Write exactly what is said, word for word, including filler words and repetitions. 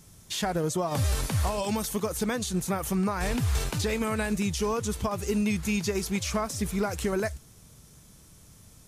Shadow as well. Oh, almost forgot to mention tonight from nine, J-Mo and Andy George as part of In New D Js We Trust. If you like your elect